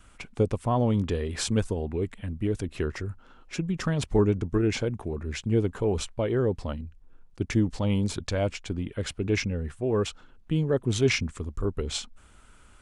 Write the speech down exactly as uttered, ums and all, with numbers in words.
that the following day Smith Oldwick and Bertha Kircher should be transported to British headquarters near the coast by aeroplane, the two planes attached to the expeditionary force being requisitioned for the purpose.